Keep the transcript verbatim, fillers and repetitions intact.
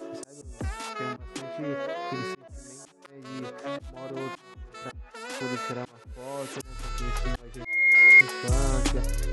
sabe? Tem bastante aquele sentimento, né, de uma hora ou outra pra poder tirar uma foto, né, pra conhecer a gente de infância.